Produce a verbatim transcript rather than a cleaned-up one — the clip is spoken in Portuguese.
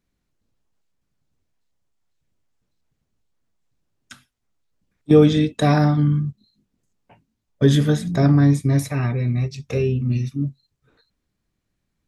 E hoje tá, hoje você tá mais nessa área, né, de T I mesmo.